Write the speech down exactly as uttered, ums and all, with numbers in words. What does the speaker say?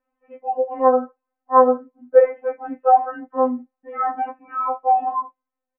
People are, are basically suffering from fear of missing out on